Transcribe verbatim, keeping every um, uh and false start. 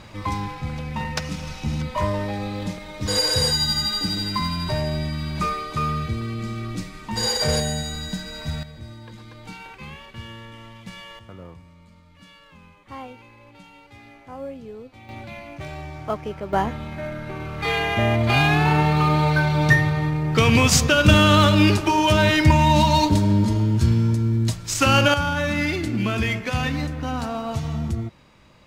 Hello. Hi. How are you? Okay ka ba? Kamusta na ang buhay mo? Sana'y maligaya ka.